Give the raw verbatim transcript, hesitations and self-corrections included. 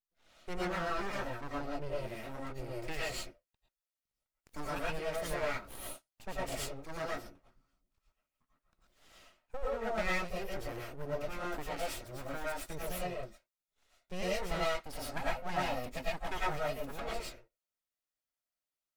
The internet is a right way to get the public information.